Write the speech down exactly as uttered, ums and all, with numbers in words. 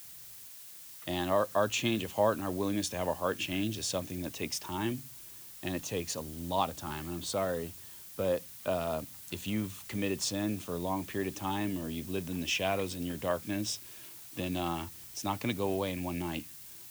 And our, our change of heart and our willingness to have our heart change is something that takes time, and it takes a lot of time. And I'm sorry, but uh, if you've committed sin for a long period of time, or you've lived in the shadows in your darkness, then uh, it's not going to go away in one night.